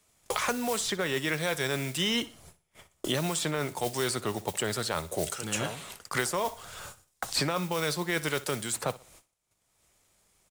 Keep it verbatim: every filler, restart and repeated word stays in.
한모 씨가 얘기를 해야 되는데 이 한모 씨는 거부해서 결국 법정에 서지 않고. 그렇죠. 그래서 지난번에 소개해드렸던 뉴스탑